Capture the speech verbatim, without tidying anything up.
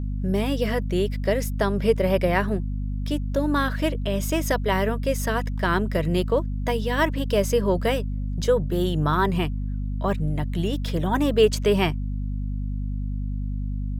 मैं यह देखकर स्तंभित रह गया हूँ कि तुम आख़िर ऐसे सप्लायरों के साथ काम करने को तैयार भी कैसे हो गए जो बेईमान हैं और नकली खिलौने बेचते हैं।